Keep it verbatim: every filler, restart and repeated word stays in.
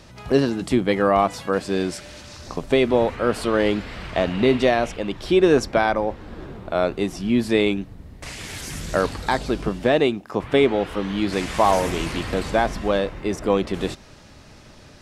This is the two Vigoroths versus Clefable, Ursaring, and Ninjask. And the key to this battle uh, is using, or actually preventing Clefable from using Follow Me, because that's what is going to destroy